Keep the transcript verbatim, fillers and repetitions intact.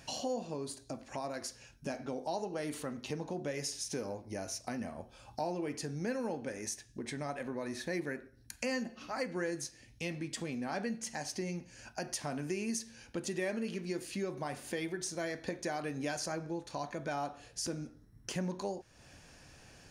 whole host of products that go all the way from chemical-based still, yes, I know, all the way to mineral-based, which are not everybody's favorite, and hybrids in between. Now, I've been testing a ton of these, but today I'm going to give you a few of my favorites that I have picked out, and yes, I will talk about some chemical